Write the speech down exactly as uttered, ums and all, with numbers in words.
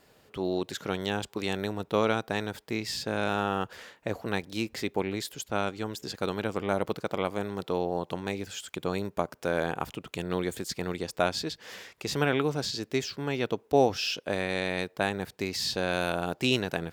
του, της χρονιάς που διανύουμε τώρα, τα εν εφ τις uh, έχουν αγγίξει οι πωλήσεις τους στα δυόμισι δισεκατομμύρια δολάρια, οπότε καταλαβαίνουμε το, το μέγεθος και το impact uh, αυτού του καινούριου, αυτής της καινούριας τάσης. Και σήμερα λίγο θα συζητήσουμε για το πώς uh, τα εν εφ τις, uh, τι είναι τα εν εφ